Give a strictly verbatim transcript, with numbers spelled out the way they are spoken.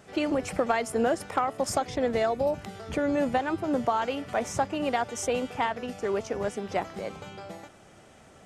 Perfume, which provides the most powerful suction available to remove venom from the body by sucking it out the same cavity through which it was injected.